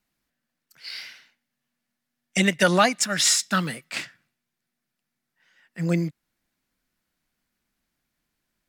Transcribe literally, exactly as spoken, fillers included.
And it delights our stomach. And when